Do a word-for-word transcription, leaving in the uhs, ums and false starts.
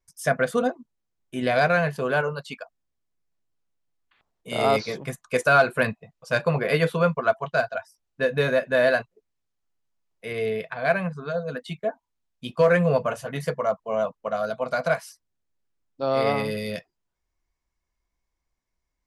se apresuran y le agarran el celular a una chica Ah, eh, que, su- que, que estaba al frente. O sea, es como que ellos suben por la puerta de atrás, de, de, de- de adelante. Eh, agarran el celular de la chica y corren como para salirse por la, por la, por la puerta de atrás. ah, Eh,